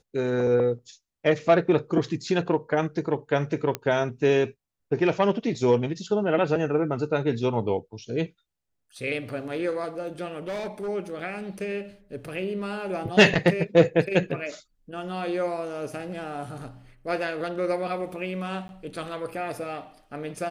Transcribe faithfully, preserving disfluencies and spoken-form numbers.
eh, è fare quella crosticina croccante, croccante, croccante, perché la fanno tutti i giorni. Invece, secondo me, la lasagna andrebbe mangiata anche il giorno dopo, sai? Sempre, ma io vado il giorno dopo, durante, e prima, la notte, sempre. No, no, io la lasagna, guarda, quando lavoravo prima e tornavo a casa a mezzanotte,